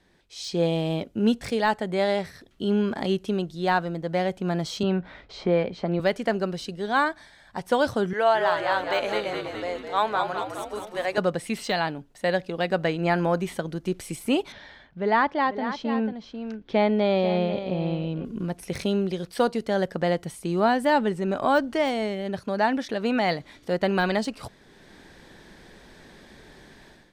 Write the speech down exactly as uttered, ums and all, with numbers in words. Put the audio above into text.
שמתחילת הדרך, אם הייתי מגיעה ומדברת עם אנשים ש, שאני עובדת איתם גם בשגרה, הצורך עוד לא עלה, היה הרבה אלה, טראומה, המונית תספוס ברגע בבסיס שלנו, בסדר? כאילו רגע בעניין מאוד הישרדותי בסיסי, ולאט לאט אנשים כן מצליחים לרצות יותר לקבל את הסיוע הזה, אבל זה מאוד, אנחנו עדיין בשלבים האלה. זאת אומרת, אני מאמינה שככל...